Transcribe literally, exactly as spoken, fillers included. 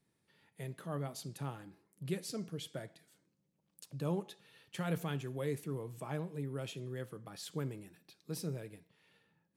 and carve out some time. Get some perspective. Don't try to find your way through a violently rushing river by swimming in it. Listen to that again.